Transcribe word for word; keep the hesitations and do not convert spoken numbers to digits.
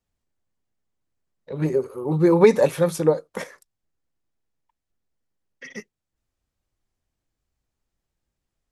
وبي- وبي- وبيتقل في نفس الوقت.